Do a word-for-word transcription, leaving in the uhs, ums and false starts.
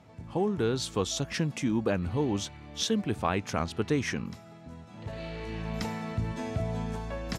Holders for suction tube and hose simplify transportation.